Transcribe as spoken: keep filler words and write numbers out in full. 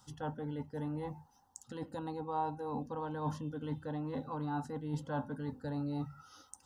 Start पे click करेंगे। Click करने के बाद ऊपर वाले ऑप्शन पे क्लिक करेंगे और यहाँ से रीस्टार्ट पे क्लिक करेंगे।